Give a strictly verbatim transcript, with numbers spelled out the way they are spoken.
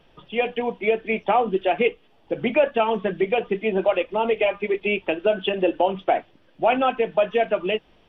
tier two, tier three towns which are hit. The bigger towns and bigger cities have got economic activity, consumption, they'll bounce back. Why not a budget of less